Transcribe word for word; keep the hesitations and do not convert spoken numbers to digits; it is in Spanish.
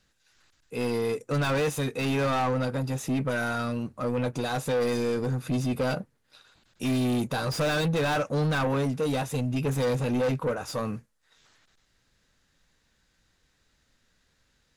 Eh, una vez he, he ido a una cancha así para um, alguna clase de educación física y tan solamente dar una vuelta ya sentí que se me salía el corazón.